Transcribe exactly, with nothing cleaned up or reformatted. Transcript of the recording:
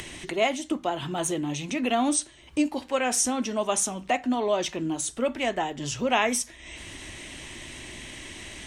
crédito para armazenagem de grãos, incorporação de inovação tecnológica nas propriedades rurais